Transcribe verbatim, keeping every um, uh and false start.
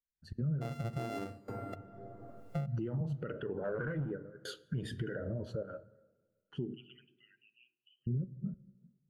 Sí, digamos, perturbadora y a la vez inspiradora, ¿no? O sea, su,